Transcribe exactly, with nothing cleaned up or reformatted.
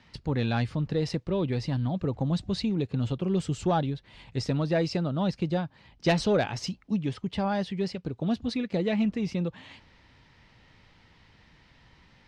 por el iPhone trece Pro. Yo decía, no, pero ¿cómo es posible que nosotros los usuarios estemos ya diciendo, no, es que ya, ya es hora? Así, uy, yo escuchaba eso y yo decía, pero ¿cómo es posible que haya gente diciendo...